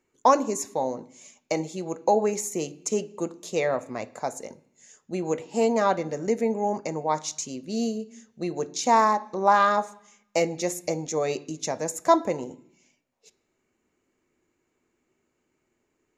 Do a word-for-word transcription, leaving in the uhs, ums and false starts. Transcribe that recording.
on his phone, and he would always say, "Take good care of my cousin." We would hang out in the living room and watch T V. We would chat, laugh, and just enjoy each other's company.